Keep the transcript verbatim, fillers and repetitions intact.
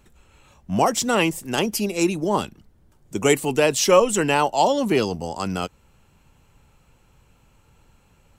March ninth, nineteen eighty-one. The Grateful Dead shows are now all available on Nugget.